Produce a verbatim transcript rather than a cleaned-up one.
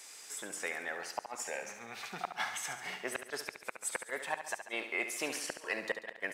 consistency in their responses. Mm-hmm. uh, so is that just stereotypes? I mean, it seems so endemic in